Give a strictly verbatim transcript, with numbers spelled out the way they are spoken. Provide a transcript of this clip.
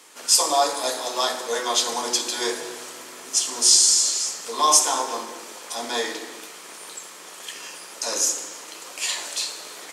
A song I, I, I liked very much, I wanted to do it. It's from a, the last album I made as